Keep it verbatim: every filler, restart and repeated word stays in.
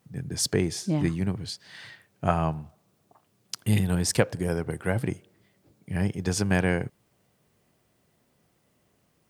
the, the space, yeah. the universe. Um, and, you know, it's kept together by gravity, right? It doesn't matter